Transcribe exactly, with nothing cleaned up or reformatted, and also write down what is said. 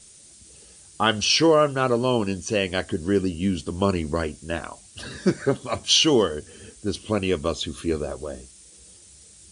I'm sure I'm not alone in saying I could really use the money right now. I'm sure there's plenty of us who feel that way.